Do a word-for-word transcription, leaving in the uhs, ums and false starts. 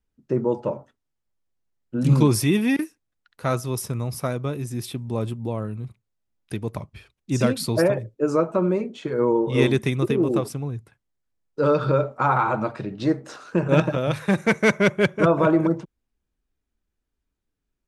tabletop. Lindo. Inclusive, caso você não saiba, existe Bloodborne tabletop. E Sim, Dark Souls é, também. Exatamente. Eu, E eu ele tem no Tabletop vi. Simulator. Aham. Ah, não acredito. Aham. Não, vale muito